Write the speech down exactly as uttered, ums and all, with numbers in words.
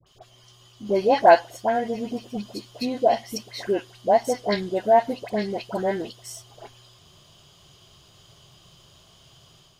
The Yabaks are divided into two basic groups based on geography and economics.